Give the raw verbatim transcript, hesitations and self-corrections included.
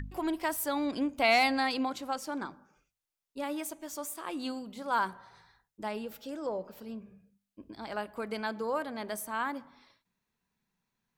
comunicação interna e motivacional. E aí essa pessoa saiu de lá. Daí eu fiquei louca. Eu falei, ela é coordenadora, né, dessa área.